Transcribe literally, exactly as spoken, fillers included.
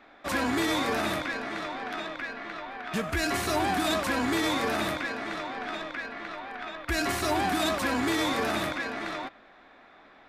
to me. You've been so good to me. Been so good to me.